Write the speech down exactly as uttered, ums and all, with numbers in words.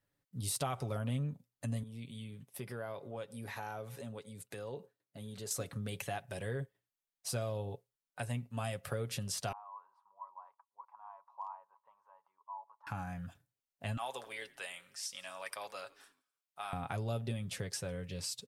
you stop learning and then you, you figure out what you have and what you've built and you just like make that better. So I think my approach and style is more like, what can I apply the things that I do all the time and all the weird things, you know, like all the, uh, I love doing tricks that are just